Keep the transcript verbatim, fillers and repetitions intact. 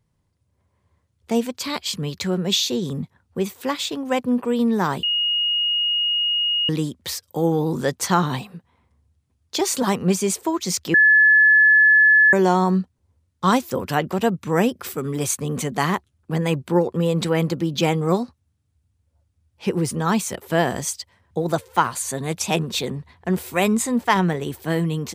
They've attached me to a machine with flashing red and green light. Leaps all the time. Just like Missus Fortescue alarm. I thought I'd got a break from listening to that when they brought me into Enderby General. It was nice at first, all the fuss and attention and friends and family phoning to